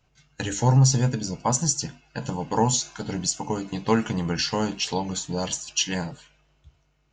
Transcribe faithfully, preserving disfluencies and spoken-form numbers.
Реформа Совета Безопасности — это вопрос, который беспокоит не только небольшое число государств-членов.